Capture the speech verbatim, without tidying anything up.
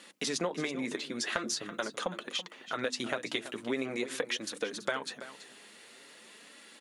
It is not merely that he was handsome and accomplished, and that he had the gift of winning the affections of those about him.